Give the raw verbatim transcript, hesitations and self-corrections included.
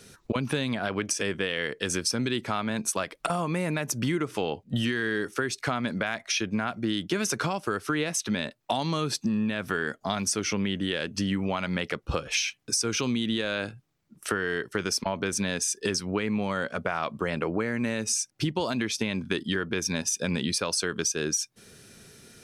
One thing I would say there is if somebody comments like, oh man, that's beautiful, your first comment back should not be, give us a call for a free estimate. Almost never on social media do you want to make a push. Social media for for the small business is way more about brand awareness. People understand that you're a business and that you sell services.